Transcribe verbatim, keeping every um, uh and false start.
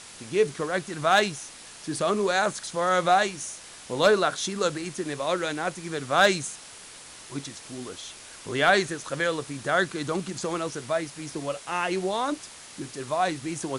to give correct advice to someone who asks for advice. Not to give advice which is foolish. Don't give someone else advice based on what I want. You have to advise based on what